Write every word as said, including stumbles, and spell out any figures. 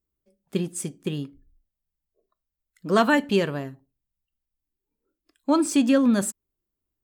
тридцать три. Глава первая. Он сидел на